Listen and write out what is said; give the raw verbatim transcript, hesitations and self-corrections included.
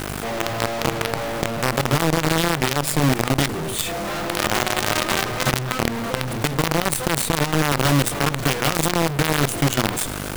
Ja sam Mladović. Dobrodošli se u ono vreme sporta i razuma, da stižemo se.